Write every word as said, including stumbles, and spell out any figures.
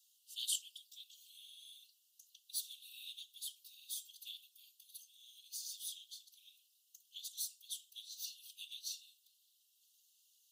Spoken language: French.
Enfin, selon ton point de vue, est-ce que la, la passion de tes supporters n'est pas un peu trop excessive selon cette commande? Ou est-ce que c'est une passion positive, négative?